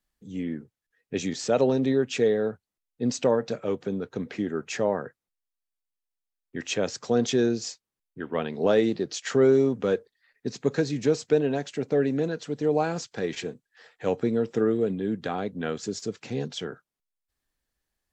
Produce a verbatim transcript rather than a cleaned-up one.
you as you settle into your chair and start to open the computer chart. Your chest clenches, you're running late, it's true, but it's because you just spent an extra thirty minutes with your last patient, helping her through a new diagnosis of cancer.